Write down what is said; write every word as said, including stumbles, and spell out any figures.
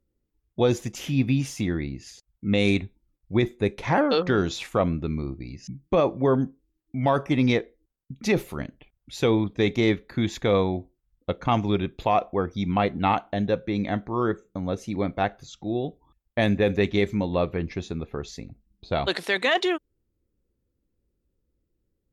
was the T V series made with the characters oh. from the movies, but were marketing it different. So they gave Kuzco a convoluted plot where he might not end up being emperor if, unless he went back to school. And then they gave him a love interest in the first scene. So look, if they're going to do